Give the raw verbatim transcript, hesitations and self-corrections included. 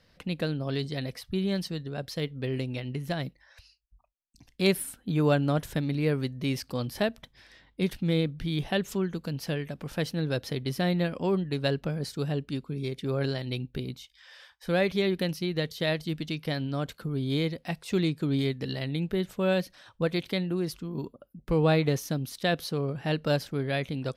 technical knowledge and experience with website building and design. If you are not familiar with these concepts, it may be helpful to consult a professional website designer or developers to help you create your landing page. So right here you can see that ChatGPT cannot create actually create the landing page for us. What it can do is to provide us some steps or help us with writing the